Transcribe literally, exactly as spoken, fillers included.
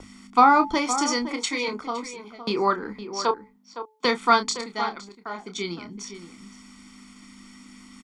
Varro placed his infantry in close and healthy order, so their front to that of the Carthaginians.